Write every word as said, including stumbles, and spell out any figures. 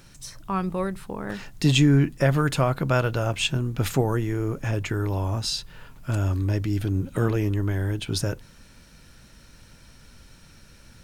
on board for. Did you ever talk about adoption before you had your loss? Um, maybe even early in your marriage? Was that